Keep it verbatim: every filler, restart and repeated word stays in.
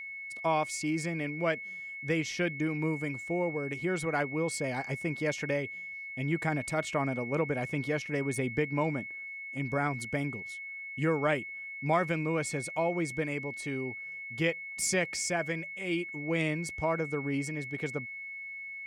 off season and what they should do moving forward. Here's what I will say. I, I think yesterday, and you kind of touched on it a little bit, I think yesterday was a big moment in Browns-Bengals. You're right. Marvin Lewis has always been able to get six, seven, eight wins. Part of the reason is because the